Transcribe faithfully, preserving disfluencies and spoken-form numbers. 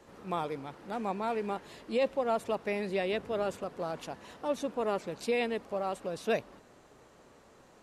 malima. Nama malima je porasla penzija, je porasla plaća, ali su porasle cijene, poraslo je sve.